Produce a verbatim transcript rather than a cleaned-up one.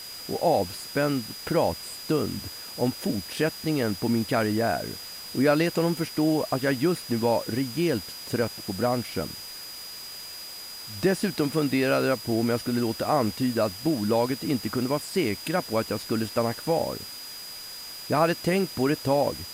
och avspänd pratstund om fortsättningen på min karriär, och jag lät honom förstå att jag just nu var rejält trött på branschen. Dessutom funderade jag på om jag skulle låta antyda att bolaget inte kunde vara säkra på att jag skulle stanna kvar. Jag hade tänkt på det ett tag,